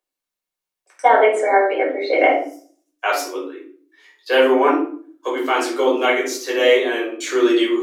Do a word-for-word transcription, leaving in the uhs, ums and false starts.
Yeah, thanks for having me. I appreciate it. Absolutely. To everyone, hope you find some gold nuggets today and truly do